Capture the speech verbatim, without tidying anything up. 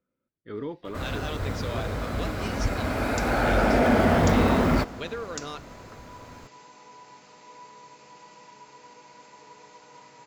Europa? I, I don't think so either. But what is important is whether or not